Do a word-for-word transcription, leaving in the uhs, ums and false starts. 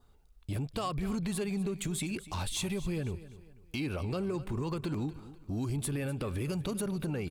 ఎంత అభివృద్ధి జరిగిందో చూసి ఆశ్చర్యపోయాను. ఈ రంగంలో పురోగతులు ఊహించలేనంత వేగంతో జరుగుతున్నాయి.